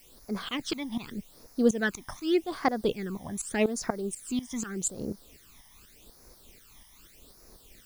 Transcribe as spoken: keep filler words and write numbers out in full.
and hatchet in hand, he was about to cleave the head of the animal when Cyrus Harding seized his arm, saying,